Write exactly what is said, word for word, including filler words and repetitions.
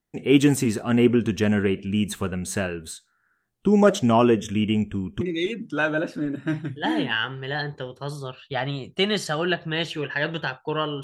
agencies unable to generate leads for themselves. Too much knowledge leading to too بعيد لا بلاش منها لا يا عم لا انت بتهزر يعني تنس هقول لك ماشي والحاجات بتاع الكرة